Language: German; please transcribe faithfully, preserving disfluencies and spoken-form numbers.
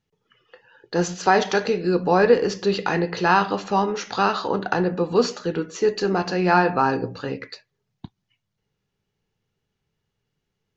Das zweistöckige Gebäude ist durch eine klare Formensprache und eine bewusst reduzierte Materialwahl geprägt.